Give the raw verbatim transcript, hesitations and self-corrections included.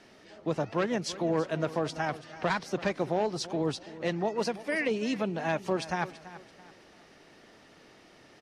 with a brilliant score in the first half, perhaps the pick of all the scores in what was a fairly even uh, first half.